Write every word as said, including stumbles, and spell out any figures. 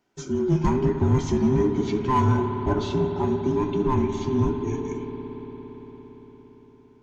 Significante parcialmente situada por su antinatural frío.